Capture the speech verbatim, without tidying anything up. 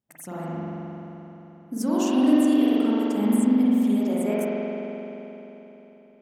sollen. So schulen sie ihre Kompetenzen in vier der sechs